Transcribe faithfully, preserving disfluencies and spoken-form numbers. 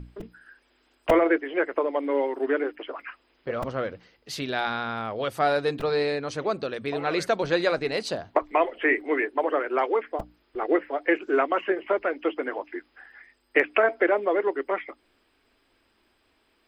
todas las decisiones que está tomando Rubiales esta semana. Pero vamos a ver, si la UEFA dentro de no sé cuánto le pide vamos una lista, pues él ya la tiene hecha. Va, vamos, sí, muy bien. Vamos a ver, la UEFA, la UEFA es la más sensata en todo este negocio. Está esperando a ver lo que pasa.